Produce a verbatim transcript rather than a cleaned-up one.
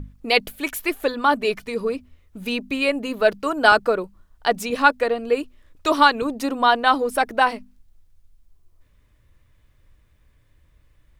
Netflix 'ਤੇ ਫ਼ਿਲਮਾਂ ਦੇਖਦੇ ਹੋਏ ਵੀ ਪੀ ਐੱਨ ਦੀ ਵਰਤੋਂ ਨਾ ਕਰੋ। ਅਜਿਹਾ ਕਰਨ ਲਈ ਤੁਹਾਨੂੰ ਜੁਰਮਾਨਾ ਹੋ ਸਕਦਾ ਹੈ।